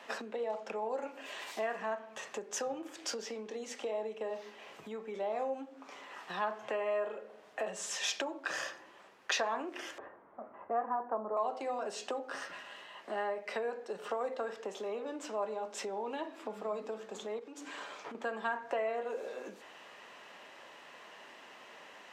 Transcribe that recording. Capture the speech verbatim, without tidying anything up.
Beat Rohrer, er hat den Zunft zu seinem dreißigjährigen Jubiläum hat er ein Stück geschenkt. Er hat am Radio ein Stück äh, gehört, «Freut euch des Lebens», Variationen von «Freut euch des Lebens». Und dann hat er